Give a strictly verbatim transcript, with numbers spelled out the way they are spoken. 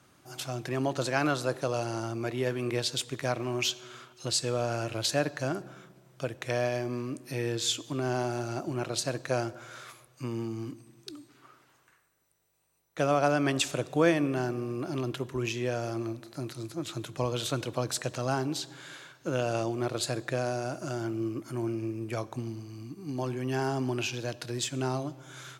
Tenia moltes ganes que la Maria vingués a explicar-nos la seva recerca, perquè és una recerca cada vegada menys freqüent en l'antropologia, els antropòlogs i els antropòlegs catalans, una recerca en un lloc molt llunyà, en una societat tradicional,